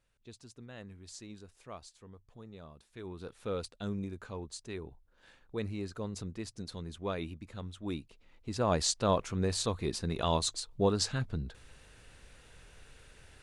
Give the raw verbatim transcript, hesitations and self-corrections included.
Just as the man who receives a thrust from a poignard feels at first only the cold steel, when he has gone some distance on his way he becomes weak, his eyes start from their sockets and he asks, "What has happened?"